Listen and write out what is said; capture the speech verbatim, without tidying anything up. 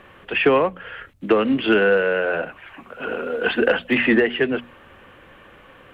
Això, doncs, eh, es, es decideixen